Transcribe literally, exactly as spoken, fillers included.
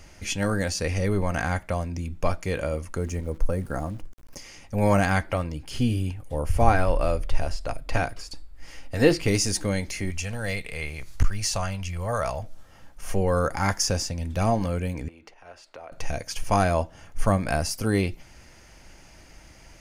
We're going to say, hey, we want to act on the bucket of Gojingo Playground, and we want to act on the key or file of test.txt. In this case, it's going to generate a pre-signed U R L for accessing and downloading the test.txt file from S three.